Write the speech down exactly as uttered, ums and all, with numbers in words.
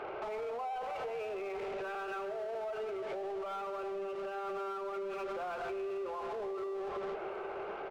وبالوالدين إحسانا وذي القربى واليتامى والمساكين وقولوا